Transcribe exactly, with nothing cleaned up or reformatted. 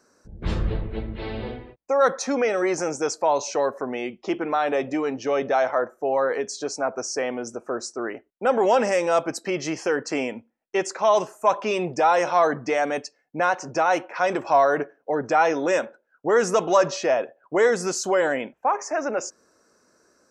There are two main reasons this falls short for me. Keep in mind I do enjoy Die Hard four, it's just not the same as the first three. Number one hang up, it's P G thirteen. It's called fucking Die Hard, damn it, not Die Kind of Hard or Die Limp. Where's the bloodshed? Where's the swearing? Fox has an